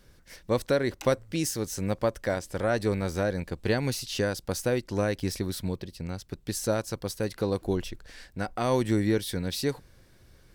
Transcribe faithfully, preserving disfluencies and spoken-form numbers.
Во-вторых, подписываться на подкаст «Радио Назаренко» прямо сейчас, поставить лайк, если вы смотрите нас, подписаться, поставить колокольчик на аудиоверсию, на всех